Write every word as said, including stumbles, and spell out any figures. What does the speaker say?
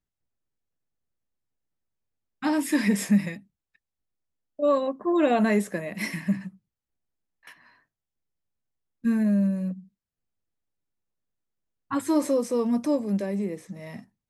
あ、そうですね。もう、コーラはないですかね。うーん。あ、そうそうそう、ま、糖分大事ですね。